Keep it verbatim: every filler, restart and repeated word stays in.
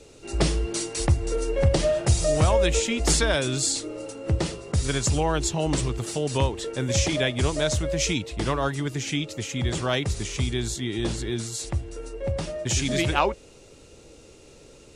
Well, the sheet says that it's Lawrence Holmes with the full boat. And the sheet, you don't mess with the sheet. You don't argue with the sheet. The sheet is right. The sheet is... is, is the sheet is... is the out...